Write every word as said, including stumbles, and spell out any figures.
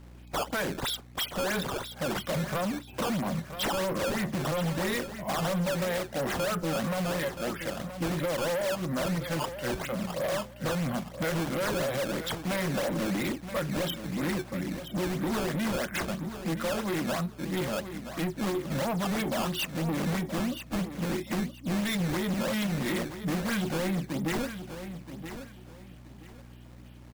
Space, space has come from Brahman. So it is from the Anandamaya Kosha to Annamaya Kosha. These are all manifestations of Brahman. That is why I have explained already, but just briefly, we'll do any action because we want to be happy. If we, nobody wants to do anything, if willingly, knowingly, this is going to be